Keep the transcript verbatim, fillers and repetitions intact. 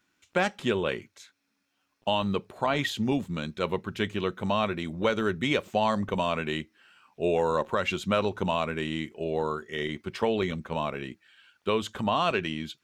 speculate on the price movement of a particular commodity, whether it be a farm commodity or a precious metal commodity or a petroleum commodity. Those commodities